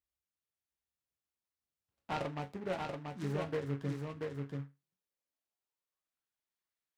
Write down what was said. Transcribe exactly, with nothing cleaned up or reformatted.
Armatura, armatura. ¿Y dónde, dónde, dónde, dónde?